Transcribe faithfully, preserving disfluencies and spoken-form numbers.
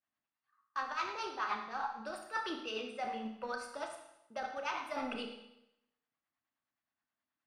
A banda i banda, dos capitells amb impostes decorats amb grip.